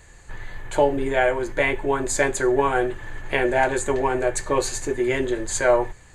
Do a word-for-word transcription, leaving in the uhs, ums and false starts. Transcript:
told me that it was bank one sensor one, and that is the one that's closest to the engine. So